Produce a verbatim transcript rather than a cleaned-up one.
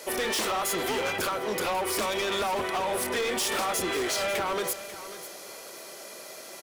Auf den Straßen, wir tranken drauf, sangen laut auf den Straßen. Ich kam ins